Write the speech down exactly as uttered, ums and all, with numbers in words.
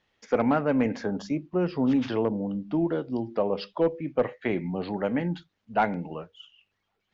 Extremadament sensibles, units a la muntura del telescopi per fer mesuraments d'angles.